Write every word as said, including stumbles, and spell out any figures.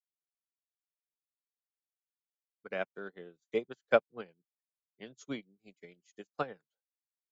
But after his Davis Cup win in Sweden he changed his plans.